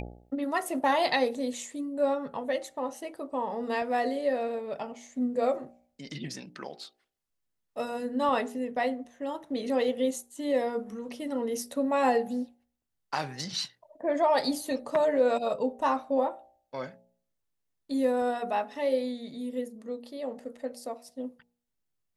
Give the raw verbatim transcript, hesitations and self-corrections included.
Mais moi, c'est pareil avec les chewing-gums. En fait, je pensais que quand on avalait euh, un chewing-gum, Il, il faisait une plante. euh, non, il faisait pas une plante, mais genre, il restait euh, bloqué dans l'estomac à vie. À vie? Que genre, il se colle euh, aux parois Ouais. et euh, bah, après, il, il reste bloqué, on peut pas le sortir.